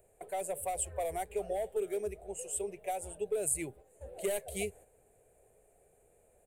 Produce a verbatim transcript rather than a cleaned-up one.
A Casa Fácil Paraná, que é o maior programa de construção de casas do Brasil, que é aqui